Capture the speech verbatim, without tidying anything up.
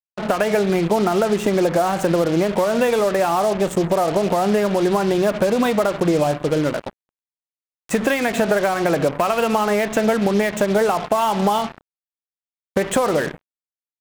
தடைகள் நீக்கும், நல்ல விஷயங்களுக்காக சென்று வருவீங்க. குழந்தைகளுடைய ஆரோக்கியம் சூப்பராக இருக்கும். குழந்தைகள் மூலியமா நீங்க பெருமைப்படக்கூடிய வாய்ப்புகள் நடக்கும். சித்திரை நட்சத்திரக்காரங்களுக்கு பலவிதமான ஏற்றங்கள், முன்னேற்றங்கள், அப்பா அம்மா பெற்றோர்கள்